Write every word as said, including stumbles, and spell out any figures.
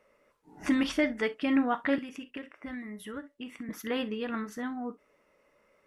Temmekta-d dakken waqil i tikkelt tamenzut i temmeslay d yilmeẓi ur d-tusi.